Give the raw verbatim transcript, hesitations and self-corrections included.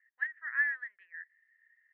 When for Ireland, dear?